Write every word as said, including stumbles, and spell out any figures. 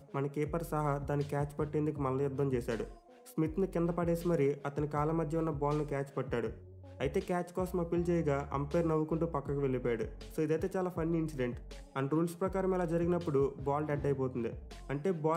మన కీపర్ సహా దాన్ని క్యాచ్ పట్టేందుకు మల్ల యుద్ధం చేశాడు. స్మిత్ని కింద పడేసి మరి అతని కాళ్ళ మధ్య ఉన్న బాల్ని క్యాచ్ పట్టాడు. అయితే క్యాచ్ కోసం అప్పీల్ చేయగా అంపైర్ నవ్వుకుంటూ పక్కకు వెళ్ళిపోయాడు. సో ఇదైతే చాలా ఫన్నీ ఇన్సిడెంట్. అండ్ రూల్స్ ప్రకారం ఇలా జరిగినప్పుడు బాల్ డెడ్ అయిపోతుంది. అంటే బాల్